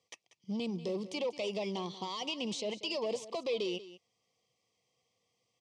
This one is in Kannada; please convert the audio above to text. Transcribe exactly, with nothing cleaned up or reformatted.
ನಿಮ್ ಬೆವ್ತಿರೋ ಕೈಗಳನ್ನ ಹಾಗೆ ನಿಮ್ ಶರ್ಟಿಗೆ ಒರೆಸ್ಕೋಬೇಡಿ.